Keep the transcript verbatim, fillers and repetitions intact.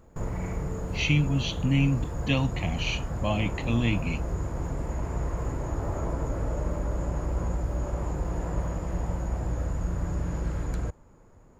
She was named Delcash by Kalegi.